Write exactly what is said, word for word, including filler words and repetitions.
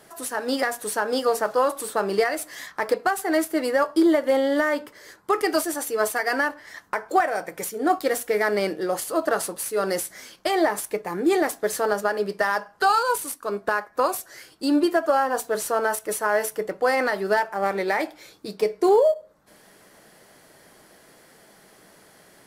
tus amigas, tus amigos, a todos tus familiares a que pasen este video y le den like, porque entonces así vas a ganar. Acuérdate que si no quieres que ganen las otras opciones en las que también las personas van a invitar a todos sus contactos, invita a todas las personas que sabes que te pueden ayudar a darle like y que tú